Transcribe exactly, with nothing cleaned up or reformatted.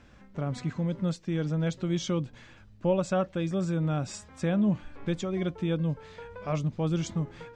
dramskih umetnosti, jer za nešto više od pola sata izlaze na scenu gde će odigrati jednu važnu pozorišnu